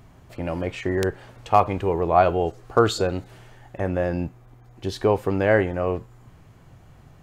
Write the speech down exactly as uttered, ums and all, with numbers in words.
You know, make sure you're talking to a reliable person, and then just go from there. You know,